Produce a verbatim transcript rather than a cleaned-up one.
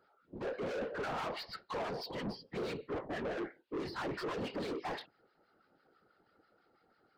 The aircraft's constant speed propeller is hydraulically actuated.